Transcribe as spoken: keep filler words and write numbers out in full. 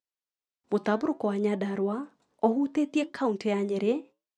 Mũtambũrũko wa Nyandarua ũhutĩtie kauntĩ ya Nyeri,